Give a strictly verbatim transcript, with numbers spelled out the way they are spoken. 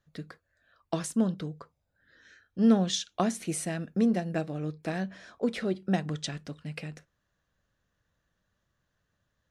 Azt mondtuk? Nos, azt hiszem, mindent bevallottál, úgyhogy megbocsátok neked.